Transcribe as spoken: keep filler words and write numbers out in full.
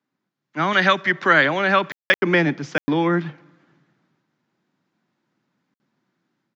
I want to help you pray. I want to help you take a minute to say, Lord,